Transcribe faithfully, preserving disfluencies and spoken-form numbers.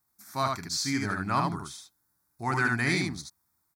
fucking see their numbers or their names.